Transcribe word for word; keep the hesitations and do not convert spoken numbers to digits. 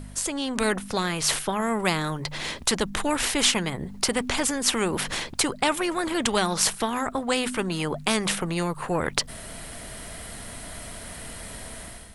Singing bird flies far around, to the poor fisherman, to the peasant's roof, to everyone who dwells far away from you and from your court.